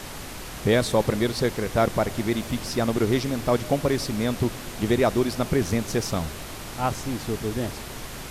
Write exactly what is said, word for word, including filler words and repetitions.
Peço ao primeiro secretário para que verifique se há número regimental de comparecimento de vereadores na presente sessão. Assim, senhor presidente.